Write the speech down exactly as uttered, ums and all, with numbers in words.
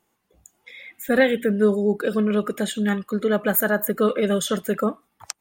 Zer egiten dugu guk egunerokotasunean kultura plazaratzeko edo sortzeko?